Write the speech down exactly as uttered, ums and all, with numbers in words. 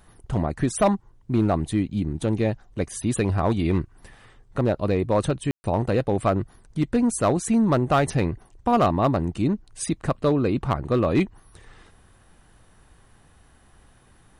同埋決心面臨住嚴峻嘅歷史性考驗。今日我哋播出專訪第一部分，葉冰首先問大情，巴拿馬文件涉及到李鵬個女。